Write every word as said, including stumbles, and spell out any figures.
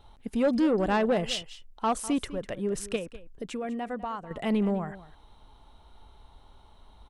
If you'll do what I wish, I'll see to it that you escape, that you are never bothered any more.